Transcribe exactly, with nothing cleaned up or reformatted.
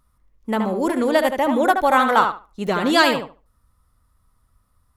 நம்ம ஊரு நூலகத்தை மூட போறாங்களா? இது அநியாயம்.